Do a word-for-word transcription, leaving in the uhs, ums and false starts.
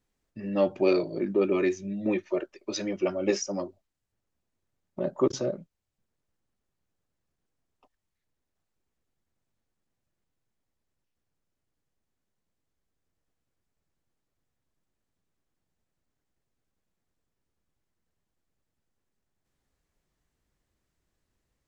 No puedo, el dolor es muy fuerte, o se me inflama el estómago. Una cosa,